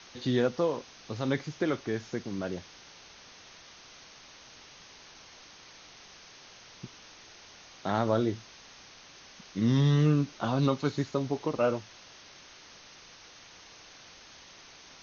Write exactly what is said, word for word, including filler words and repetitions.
Bachillerato, o sea, no existe lo que es secundaria. Ah, vale. Mm, ah, no, pues sí está un poco raro.